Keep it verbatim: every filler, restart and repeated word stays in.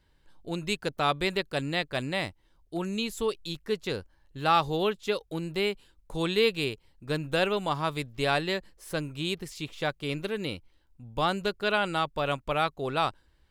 उं'दी कताबें दे कन्नै-कन्नै उन्नी सौ इक च लाहौर च उं'दे खोले गे गंधर्व महाविद्यालय संगीत शिक्षा केंद्र ने बंद घराना परंपरा कोला